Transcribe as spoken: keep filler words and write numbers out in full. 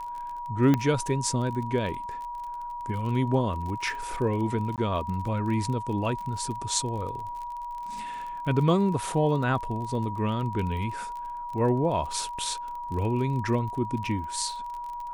grew just inside the gate, the only one which throve in the garden by reason of the lightness of the soil. And among the fallen apples on the ground beneath were wasps rolling drunk with the juice,